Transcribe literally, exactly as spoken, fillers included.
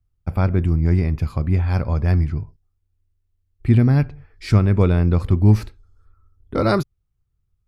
سفر به دنیای انتخابی هر آدمی رو. پیرمرد شانه بالا انداخت و گفت دارم